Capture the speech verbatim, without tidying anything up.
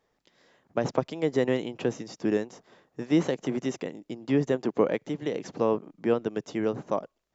By sparking a genuine interest in students these activities can induce them to proactively explore beyond the material taught